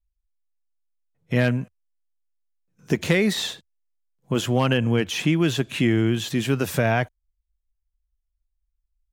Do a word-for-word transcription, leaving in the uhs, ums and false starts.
And the case was one in which he was accused, these were the facts,